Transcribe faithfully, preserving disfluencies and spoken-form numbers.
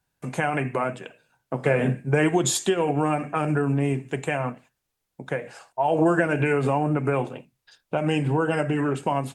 the county budget. Okay, they would still run underneath the county. Okay, all we're gonna do is own the building. That means we're gonna be responsible